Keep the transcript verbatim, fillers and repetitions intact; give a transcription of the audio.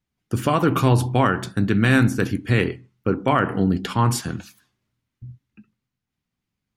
The father calls Bart and demands that he pay, but Bart only taunts him.